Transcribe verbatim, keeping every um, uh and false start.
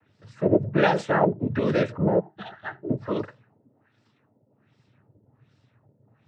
se desplaza un turismo.